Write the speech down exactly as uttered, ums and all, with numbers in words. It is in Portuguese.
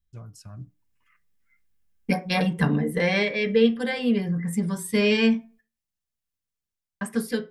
episódio, sabe? É, então, mas é, é bem por aí mesmo, que assim, você gasta o seu